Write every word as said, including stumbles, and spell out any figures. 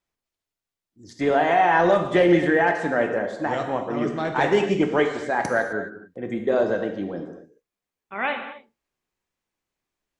Steal. I love Jamie's reaction right there. Snack yep, one from you. I think he can break the sack record, and if he does, I think he wins it. All right.